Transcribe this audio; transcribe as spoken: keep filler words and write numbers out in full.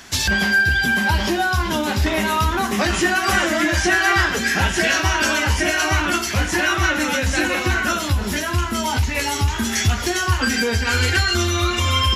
Alza la mano, alza la mano, alza la mano, alza la mano, alza la mano, alza la mano, alza la mano, alza la mano, alza la mano, alza la mano, alza la mano, alza la mano,